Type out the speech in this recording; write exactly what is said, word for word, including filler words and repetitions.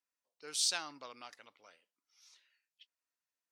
There's sound, but I'm not going to play it.